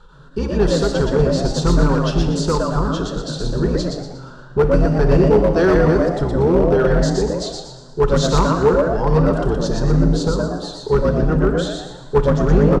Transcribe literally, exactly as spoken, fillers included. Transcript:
Even if such a race had somehow achieved self-consciousness and reason, would they have been able therewith to rule their instincts, or to stop work long enough to examine themselves, or the universe, or to dream of